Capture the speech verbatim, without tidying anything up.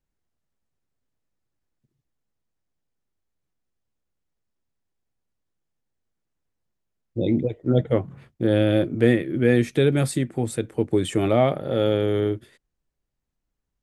Exact- D'accord. Euh, ben, ben, je te remercie pour cette proposition-là. Euh,